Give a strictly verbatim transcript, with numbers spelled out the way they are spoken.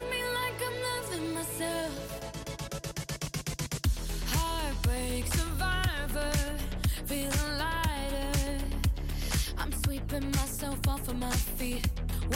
me like I'm loving myself. Heartbreak survivor, feeling lighter. I'm sweeping myself off of my feet.